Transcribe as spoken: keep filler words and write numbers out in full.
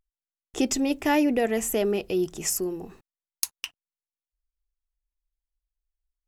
Kit Mika yudore Seme ei Kisumu.